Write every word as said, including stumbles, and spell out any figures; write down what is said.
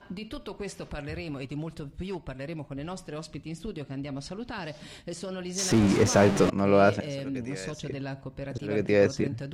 Di tutto questo parleremo e di molto più parleremo con le nostre ospiti in studio che andiamo a salutare. Sono Lisena Sì, esatto, non lo ha senso, eh, socio sì. della cooperativa dire, sì. trentadue